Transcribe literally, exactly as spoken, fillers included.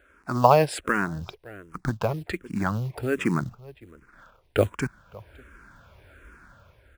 Elias Brand, a pedantic young clergyman. Doctor